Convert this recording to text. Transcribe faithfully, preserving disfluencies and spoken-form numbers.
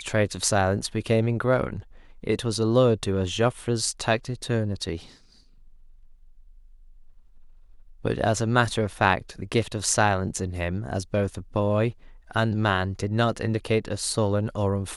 The trait of silence became ingrown. It was allured to as Joffre's taciturnity. But as a matter of fact, the gift of silence in him, as both a boy and man, did not indicate a sullen or